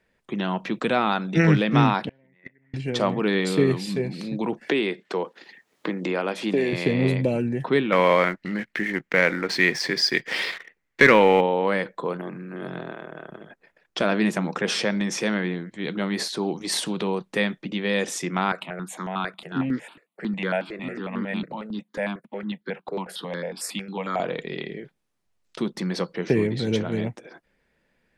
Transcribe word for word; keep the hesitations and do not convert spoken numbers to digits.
quindi erano più grandi, con le Mm, mm, macchine, dicevi. c'era pure Sì, eh, sì, un, un sì. gruppetto, quindi alla Sì, sì, non fine sbagli. quello è- mi è più bello, sì, sì, sì. Però ecco, non, eh, cioè alla fine stiamo crescendo insieme, vi- vi- abbiamo visto- vissuto tempi diversi, macchina, senza macchina, Mm, quindi alla fine secondo mm, me mm. ogni tempo, ogni percorso è singolare e tutti mi sono Sì, è piaciuti, vero, è vero. sinceramente.